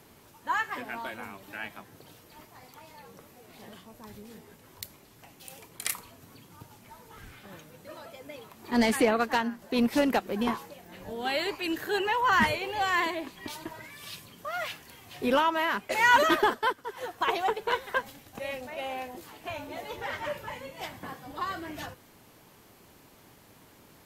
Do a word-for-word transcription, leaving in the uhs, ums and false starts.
ได้ค่ะจะทานไปลาวได้ครับอันไหนเสียวกับกันปีนขึ้นกับไอเนี้ยโอ้ยปีนขึ้นไม่ไหวเหนื่อยอีกรอบไหมอ่ะไม่เอาไปวันนี้เก่งเก่งเก่งเนี่ยนี่ว่ามันแบบ